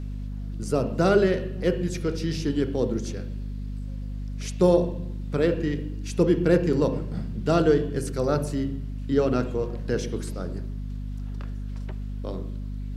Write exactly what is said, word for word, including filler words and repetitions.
za dalje etničko čišćenje područja, što, preti, što bi pretilo daljoj eskalaciji i onako teškog stanja. Hvala.